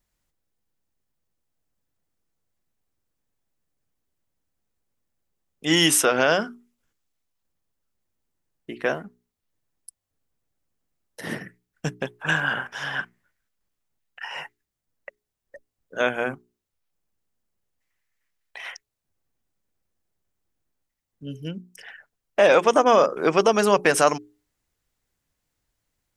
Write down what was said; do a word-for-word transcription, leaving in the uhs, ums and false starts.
Isso, aham. Fica. Aham. Uhum. É, eu vou dar uma, eu vou dar mais uma pensada.